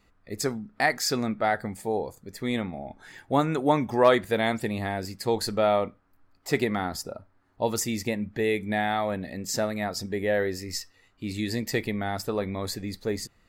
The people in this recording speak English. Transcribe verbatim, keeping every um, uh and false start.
It's an excellent back and forth between them all. One one gripe that Anthony has, he talks about Ticketmaster. Obviously, he's getting big now and, and selling out some big areas. He's he's using Ticketmaster like most of these places.